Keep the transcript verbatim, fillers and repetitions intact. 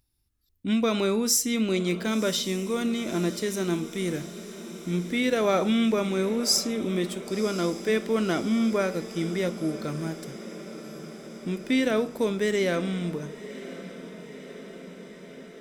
Mbwa mweusi mwenye kamba shingoni anacheza na mpira. Mpira wa mbwa mweusi umechukuliwa na upepo na mbwa akakimbia kuukamata. Mpira uko mbele ya mbwa.